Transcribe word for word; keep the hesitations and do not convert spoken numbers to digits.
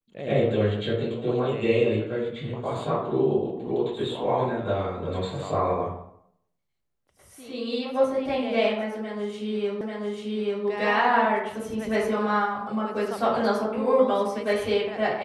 É, então a gente já tem que ter uma ideia aí para a gente repassar pro, pro outro pessoal, né, da, da nossa sala lá. Sim, e você tem ideia mais ou menos de, mais ou menos de lugar? Tipo assim, se vai ser uma, uma coisa só para nossa turma ou se vai ser para